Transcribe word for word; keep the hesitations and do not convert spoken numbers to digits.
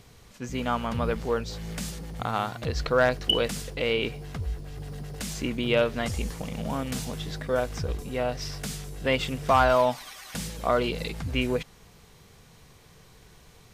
the Xenon on my motherboards uh, is correct, with a C B of nineteen twenty-one, which is correct, so yes. Nation file already de